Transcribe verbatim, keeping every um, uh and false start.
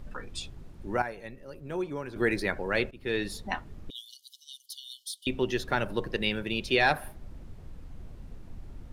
fruit. Right, and like know what you own is a great example, right? Because yeah. people just kind of look at the name of an E T F